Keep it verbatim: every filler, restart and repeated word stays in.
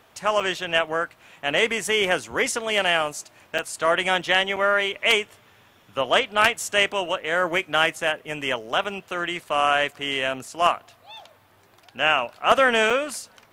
television network, and A B C has recently announced that starting on January eighth, the late night staple will air weeknights at in the eleven thirty-five p m slot. Now, other news.